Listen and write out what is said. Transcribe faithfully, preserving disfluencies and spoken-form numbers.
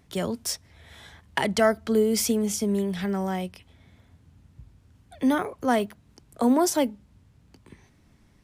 guilt. A dark blue seems to mean kind of like, not like, almost like,